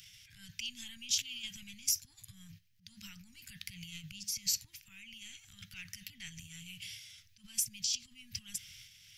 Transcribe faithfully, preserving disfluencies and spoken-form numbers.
तीन हरा मिर्च ले लिया था मैंने, इसको दो भागों में कट कर लिया है, बीच से उसको फाड़ लिया है और काट करके डाल दिया है। तो बस मिर्ची को भी हम थोड़ा